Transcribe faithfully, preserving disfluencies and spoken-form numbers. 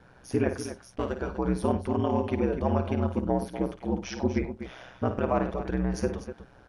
Силекс додека Хоризонт турнува ќе биде домаќин на фудбалскиот клуб Шкупи, надпреварите од тринаесеттото.